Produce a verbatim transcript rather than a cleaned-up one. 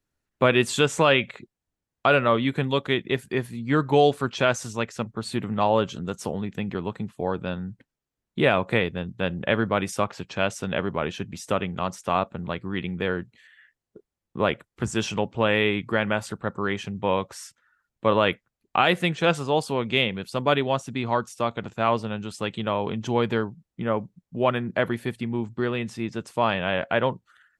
But it's just like, I don't know, you can look at, if, if your goal for chess is like some pursuit of knowledge and that's the only thing you're looking for, then yeah, okay, then then everybody sucks at chess and everybody should be studying nonstop and like reading their like positional play, grandmaster preparation books. But like, I think chess is also a game. If somebody wants to be hard stuck at a thousand and just like, you know, enjoy their, you know, one in every fifty move brilliancies, it's fine. I, I don't